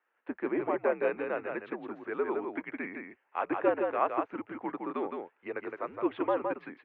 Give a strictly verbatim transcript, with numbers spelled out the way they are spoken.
ஒத்துக்கவே மாட்டாங்கன்னு நான் நினைச்ச ஒரு செலவை ஒத்துக்கிட்டு அதுக்கான காசை திருப்பி கொடுத்ததும் எனக்கு சந்தோஷமா இருந்துச்சு.